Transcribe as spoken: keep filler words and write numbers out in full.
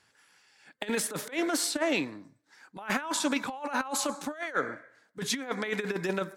And it's the famous saying, my house shall be called a house of prayer, but you have made it a den of